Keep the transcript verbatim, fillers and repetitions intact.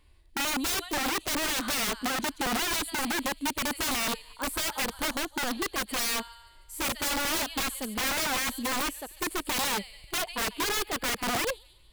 म्हणजे केवढी तरुण आहात म्हणजे केवढी रसमध्ये घेतली तरी चालेल असा अर्थ होत नाही त्याचा. सरकारने आपल्या सगळ्यांना लस घेण्यास सक्तीचे केले तर ऐकलं नाही का काय तुम्ही?